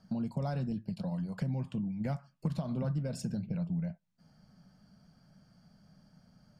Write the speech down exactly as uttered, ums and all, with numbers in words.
molecolare del petrolio, che è molto lunga, portandolo a diverse temperature.